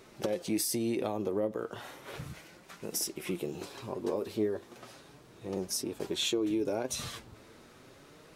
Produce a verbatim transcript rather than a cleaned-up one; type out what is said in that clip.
that you see on the rubber. Let's see if you can, I'll go out here and see if I can show you that.